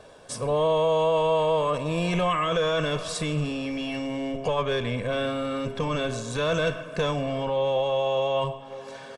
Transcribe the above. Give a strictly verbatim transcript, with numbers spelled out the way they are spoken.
إسرائيل على نفسه من قبل أن تنزل التوراة